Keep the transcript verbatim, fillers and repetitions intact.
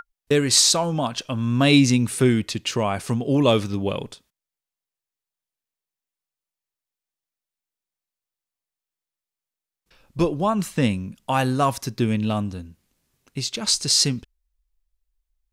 There is so much amazing food to try from all over the world. But one thing I love to do in London is just to simply